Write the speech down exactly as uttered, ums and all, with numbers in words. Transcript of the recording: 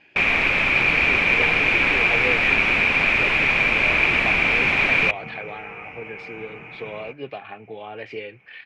台湾啊，或者是说日本、韩国啊那些